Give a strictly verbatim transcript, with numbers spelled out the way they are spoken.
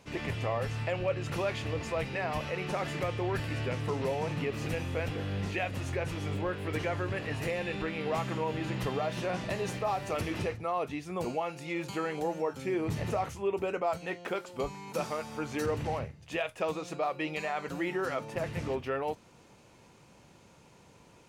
the guitars, and what his collection looks like now, and he talks about the work he's done for Roland, Gibson, and Fender. Jeff discusses his work for the government, his hand in bringing rock and roll music to Russia, and his thoughts on new technologies and the ones used during World War Two, and talks a little bit about Nick Cook's book, The Hunt for Zero Point. Jeff tells us about being an avid reader of technical journals,